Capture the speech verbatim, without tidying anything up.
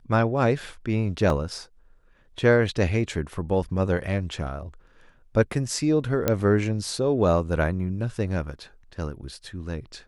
My wife, being jealous, cherished a hatred for both mother and child, but concealed her aversion so well that I knew nothing of it till it was too late.